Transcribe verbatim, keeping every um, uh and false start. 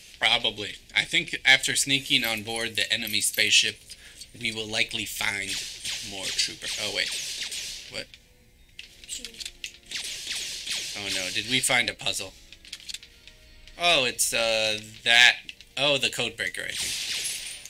Probably. I think after sneaking on board the enemy spaceship, we will likely find more trooper. Oh, wait. What? Oh, no. Did we find a puzzle? Oh, it's, uh, that... Oh, the code breaker, I think.